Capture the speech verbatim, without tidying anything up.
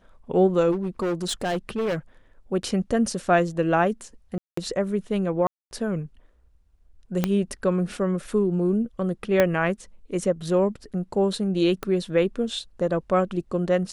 although we call the sky clear, which intensifies the light and gives everything a warm tone. The heat coming from a full moon on a clear night is absorbed in causing the aqueous vapors that are partly condensed